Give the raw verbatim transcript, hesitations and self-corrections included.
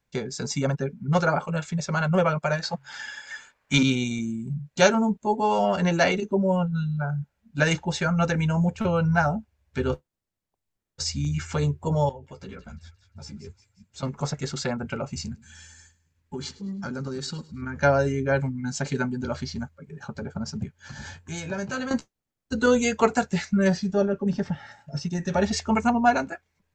que sencillamente no trabajo en el fin de semana, no me pagan para eso. Y quedaron un poco en el aire como la, la discusión no terminó mucho en nada, pero sí fue incómodo posteriormente. Así que son cosas que suceden dentro de la oficina. Uy, Mm. hablando de eso, me acaba de llegar un mensaje también de la oficina, para que dejo el teléfono encendido. Eh, lamentablemente tengo que cortarte, necesito hablar con mi jefa. Así que, ¿te parece si conversamos más adelante?